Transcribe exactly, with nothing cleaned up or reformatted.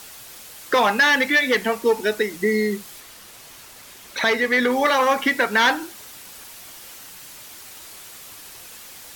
ก่อนหน้านี้ก็ยังเห็นทำตัวปกติดีใครจะไปรู้เราว่าคิดแบบนั้น